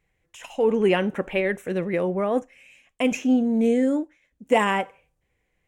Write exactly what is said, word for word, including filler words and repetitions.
totally unprepared for the real world. And he knew that